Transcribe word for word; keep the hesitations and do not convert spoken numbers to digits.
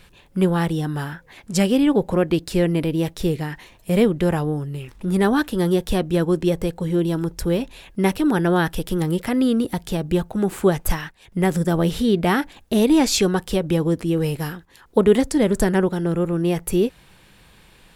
nĩ waria ma, njagĩrĩirwo gũkorwo ndĩkĩonereria kĩega, rĩu ndora wone. Nyina wa Kĩng'ang'i akĩambia gũthiĩ atekũhiũria mũtwe, nake mwana wake Kĩng'ang'i kanini akĩambia kũmũbuata, na thutha wa ihinda erĩ acio makĩambia gũthiĩ wega. Ũndũ ũrĩa tũreruta na rũgano rũrũ nĩ atĩ